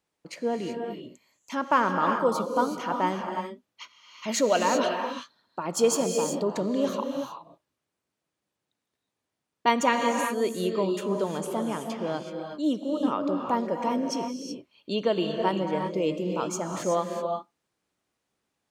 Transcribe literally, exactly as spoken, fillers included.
车里，他爸忙过去帮他搬，还是我来吧，把接线板都整理好。搬家公司一共出动了三辆车，一股脑都搬个干净。一个领班的人对丁宝香说：“